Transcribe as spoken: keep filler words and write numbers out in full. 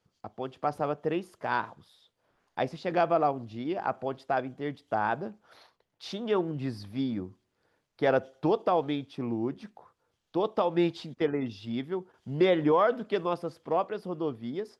A ponte passava três carros. Aí você chegava lá um dia, a ponte estava interditada, tinha um desvio que era totalmente lúdico, totalmente inteligível, melhor do que nossas próprias rodovias,